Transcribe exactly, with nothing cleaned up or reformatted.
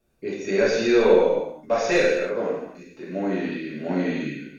este, ha sido, va a ser, perdón, este, muy, muy